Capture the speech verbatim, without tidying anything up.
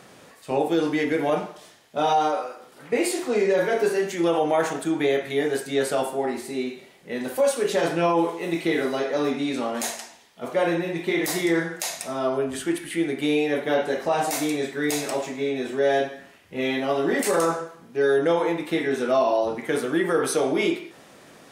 So hopefully it'll be a good one. Uh, basically, I've got this entry-level Marshall tube amp here, this D S L forty C, and the foot switch has no indicator like L E Ds on it. I've got an indicator here. Uh, when you switch between the gain, I've got the classic gain is green, ultra gain is red, and on the reverb, there are no indicators at all. And because the reverb is so weak,